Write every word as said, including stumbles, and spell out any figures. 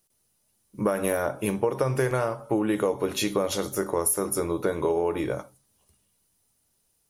Baina, inportanteena publikoa poltsikoan sartzeko azaltzen duten gogo hori da.